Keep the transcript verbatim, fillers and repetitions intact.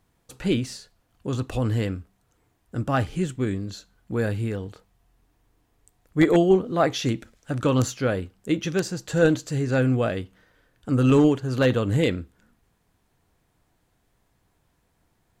peace was upon him, and by his wounds we are healed. We all, like sheep, have gone astray. Each of us has turned to his own way, and the Lord has laid on him